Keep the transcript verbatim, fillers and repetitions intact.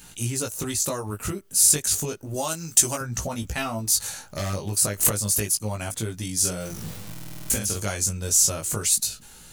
He's a three-star recruit, six foot one, two hundred twenty pounds. Uh, looks like Fresno State's going after these uh, defensive guys in this uh, first